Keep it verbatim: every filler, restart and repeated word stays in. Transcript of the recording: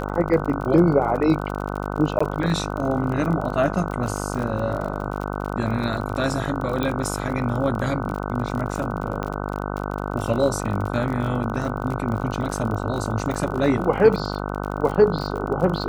حاجه بتدل عليك مش اكتر. ماشي، هو من غير مقاطعتك بس آه، يعني انا كنت عايز احب اقول لك بس حاجه، ان هو الذهب مش مكسب آه، وخلاص يعني، فاهم؟ يعني هو الذهب ممكن ما يكونش مكسب وخلاص، هو مش مكسب قليل. وحفظ وحفظ وحفظ